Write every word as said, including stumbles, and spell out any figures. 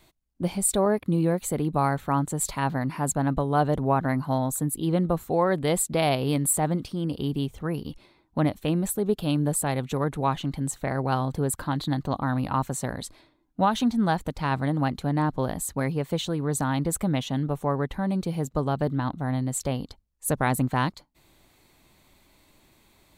The historic New York City bar Fraunces Tavern has been a beloved watering hole since even before this day in seventeen eighty-three, when it famously became the site of George Washington's farewell to his Continental Army officers. Washington left the tavern and went to Annapolis, where he officially resigned his commission before returning to his beloved Mount Vernon estate. Surprising fact?